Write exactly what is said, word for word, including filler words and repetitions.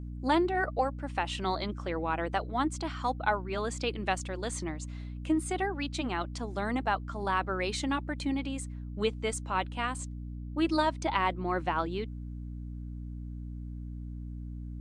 Lender or professional in Clearwater that wants to help our real estate investor listeners, consider reaching out to learn about collaboration opportunities with this podcast. We'd love to add more value